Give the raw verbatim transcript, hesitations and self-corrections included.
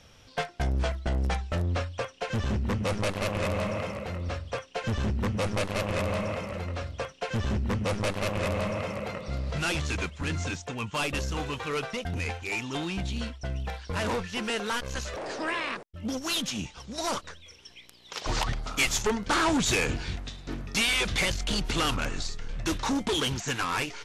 Nice of the princess to invite us over for a picnic, eh, Luigi? I hope she made lots of crap! Luigi, look! It's from Bowser! Dear pesky plumbers, the Koopalings and I